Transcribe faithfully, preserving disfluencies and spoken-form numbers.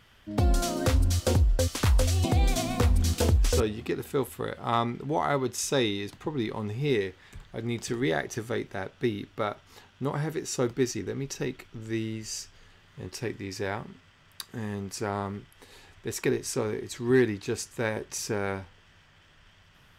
So you get the feel for it. Um, what I would say is probably on here I need to reactivate that beat, but not have it so busy. Let me take these and take these out, and um, let's get it so that it's really just that uh,